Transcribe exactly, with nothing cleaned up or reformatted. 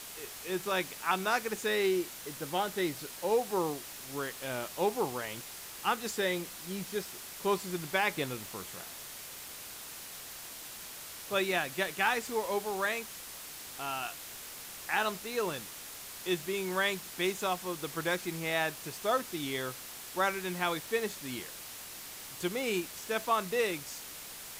it's like, I'm not going to say Devontae's over, uh, over-ranked. I'm just saying he's just closest to the back end of the first round. But yeah, guys who are overranked, uh, Adam Thielen is being ranked based off of the production he had to start the year rather than how he finished the year. To me, Stephon Diggs